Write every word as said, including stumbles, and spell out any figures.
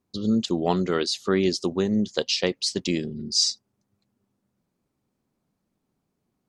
To wander as free as the wind that shapes the dunes.